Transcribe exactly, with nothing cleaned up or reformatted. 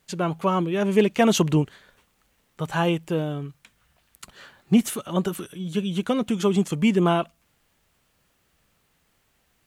ze bij hem kwamen, ja, we willen kennis opdoen. Dat hij het uh, niet, want je, je kan natuurlijk sowieso niet verbieden, maar